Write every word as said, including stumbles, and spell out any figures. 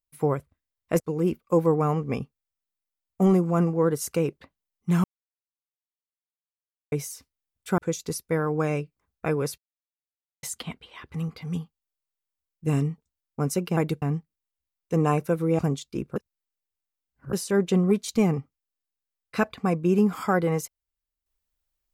forth as belief overwhelmed me. Only one word escaped. No. Voice tried to push despair away by whispering, this can't be happening to me. Then, once again, I depend. The knife of reality plunged deeper. The surgeon reached in, cupped my beating heart in his